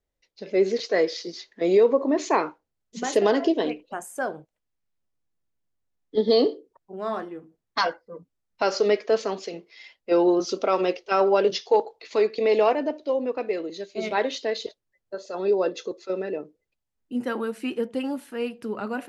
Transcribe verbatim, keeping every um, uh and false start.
Já fez os testes. Aí eu vou começar. Essa Mas você semana que faz vem. equitação Uhum. com óleo? Faço. Faço umectação, sim. Eu uso para umectar o óleo de coco, que foi o que melhor adaptou o meu cabelo. Já fiz É. vários testes de umectação e o óleo de coco foi o melhor. Então, eu, fi, eu tenho feito. Agora